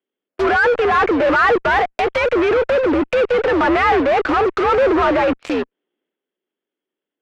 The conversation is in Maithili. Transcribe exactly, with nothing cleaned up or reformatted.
तुरंत इलाक देवाल पर एतेक विरूपित भित्ति चित्र बनायल देख हम क्रोधित भ जाइत छी।